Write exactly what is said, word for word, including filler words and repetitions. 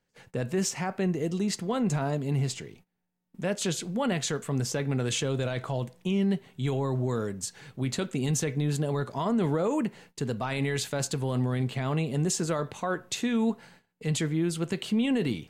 that this happened at least one time in history. That's just one excerpt from the segment of the show that I called In Your Words. We took the Insect News Network on the road to the Bioneers Festival in Marin County, and this is our part two interviews with the community.